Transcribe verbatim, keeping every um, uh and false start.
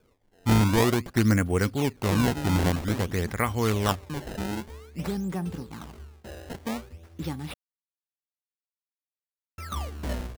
Joudut kymmenen vuoden kuluttua miettimään, mitä teet rahoilla. Gengan troval. Jana